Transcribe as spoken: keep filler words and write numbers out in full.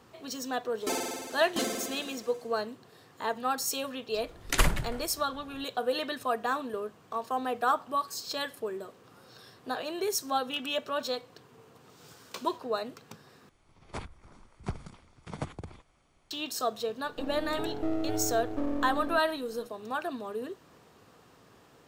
which is my project. Currently its name is book one. I have not saved it yet, and this workbook will be available for download from my Dropbox shared folder. Now in this V B A project book one, sheets object. Now when I will insert, I want to add a user form, not a module.